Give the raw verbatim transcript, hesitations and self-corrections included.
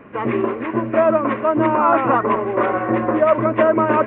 No buqueiro, no canal, e eu cantei mais